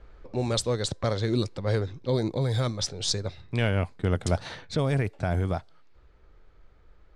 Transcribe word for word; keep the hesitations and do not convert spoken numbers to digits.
Mun mielestä oikeasti pärjäsin yllättävän hyvin. Olin, olin hämmästynyt siitä. Joo, joo, kyllä, kyllä. Se on erittäin hyvä.